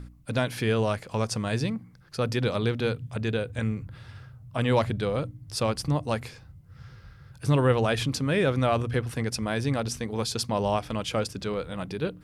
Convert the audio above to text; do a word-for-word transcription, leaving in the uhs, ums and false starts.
I don't feel like, oh, that's amazing. Because I did it, I lived it, I did it, and I knew I could do it. So it's not like, it's not a revelation to me, even though other people think it's amazing. I just think, well, that's just my life, and I chose to do it, and I did it.